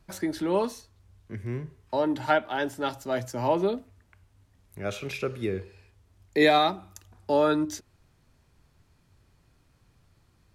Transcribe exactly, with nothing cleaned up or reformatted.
ging's los. Mhm. Und halb eins nachts war ich zu Hause. Ja, schon stabil. Ja, und